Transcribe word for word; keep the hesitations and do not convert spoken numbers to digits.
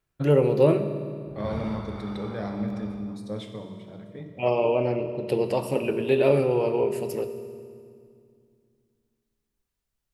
قبل رمضان. اه، لما كنت بتقولي عمتي في المستشفى ومش عارف ايه. اه، وانا كنت بتأخر بالليل قوي، هو هو الفترة دي.